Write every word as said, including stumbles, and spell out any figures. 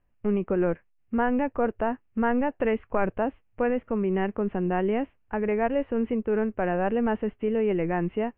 Unicolor. Manga corta, manga tres cuartas, puedes combinar con sandalias, agregarles un cinturón para darle más estilo y elegancia,